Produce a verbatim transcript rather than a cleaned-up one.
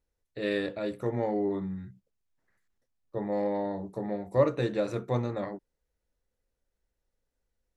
eh, hay como un, como, como un corte y ya se ponen a jugar.